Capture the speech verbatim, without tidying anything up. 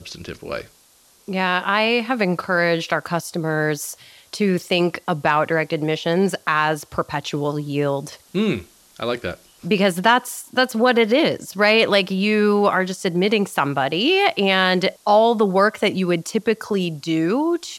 substantive way. Yeah, I have encouraged our customers to think about direct admissions as perpetual yield. Mm, I like that. Because that's that's what it is, right? Like you are just admitting somebody and all the work that you would typically do